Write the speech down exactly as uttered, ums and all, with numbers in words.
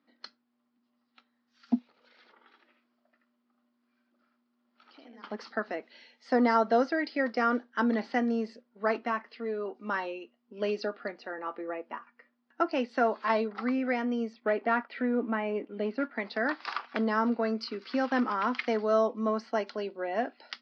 Okay, and that looks perfect. So now those are adhered down. I'm going to send these right back through my laser printer, and I'll be right back. Okay, so I re-ran these right back through my laser printer, and now I'm going to peel them off. They will most likely rip.